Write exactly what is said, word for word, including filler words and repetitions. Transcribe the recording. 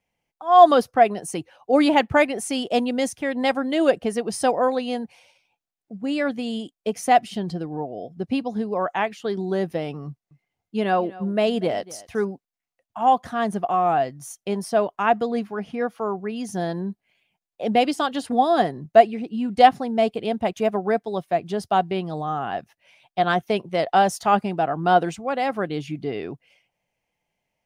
almost pregnancy, or you had pregnancy and you miscarried, never knew it because it was so early in. We are the exception to the rule. The people who are actually living, you know, you know made, made it, it through all kinds of odds. And so I believe we're here for a reason. And maybe it's not just one, but you you definitely make an impact. You have a ripple effect just by being alive. And I think that us talking about our mothers, whatever it is you do,